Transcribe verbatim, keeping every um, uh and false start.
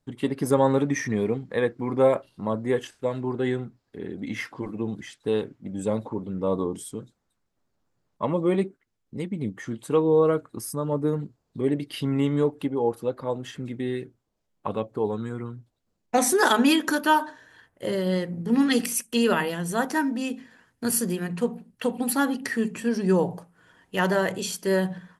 Türkiye'deki zamanları düşünüyorum. Evet, burada maddi açıdan buradayım. Ee, bir iş kurdum, işte bir düzen kurdum daha doğrusu. Ama böyle ne bileyim, kültürel olarak ısınamadığım, böyle bir kimliğim yok gibi, ortada kalmışım gibi, adapte olamıyorum. Aslında Amerika'da e, bunun eksikliği var. Yani zaten bir nasıl diyeyim yani top- toplumsal bir kültür yok. Ya da işte